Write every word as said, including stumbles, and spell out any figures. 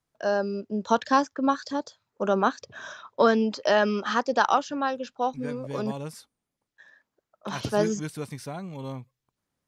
ähm, 'n Podcast gemacht hat oder macht und, ähm, hatte da auch schon mal gesprochen Wer wer und war das? oh, Ach, ich das weiß will es willst du das nicht sagen, oder?